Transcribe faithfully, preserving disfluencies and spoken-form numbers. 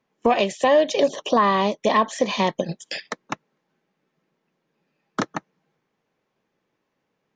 For a surge in supply, the opposite happens.